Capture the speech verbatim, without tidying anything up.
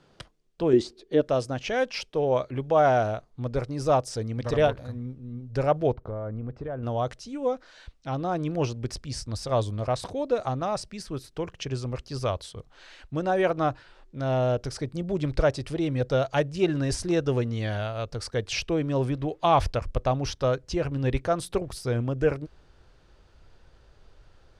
То есть это означает, что любая модернизация, нематериаль... доработка. доработка нематериального актива, она не может быть списана сразу на расходы, она списывается только через амортизацию. Мы, наверное, э, так сказать, не будем тратить время, это отдельное исследование, э, так сказать, что имел в виду автор, потому что термины реконструкция, модернизация,